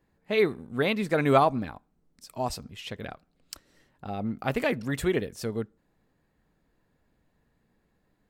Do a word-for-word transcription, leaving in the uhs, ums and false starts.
Hey, Randy's got a new album out. It's awesome. You should check it out. Um, I think I retweeted it, so go